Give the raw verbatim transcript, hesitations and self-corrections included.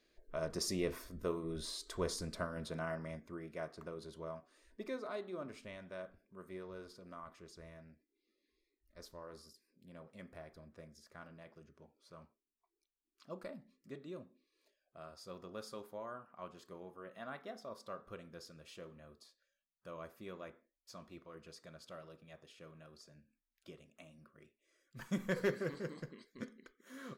uh, to see if those twists and turns in Iron Man three got to those as well. Because I do understand that reveal is obnoxious, and as far as, you know, impact on things, it's kind of negligible. So, okay, good deal. Uh, so the list so far, I'll just go over it. And I guess I'll start putting this in the show notes, though I feel like some people are just going to start looking at the show notes and getting angry.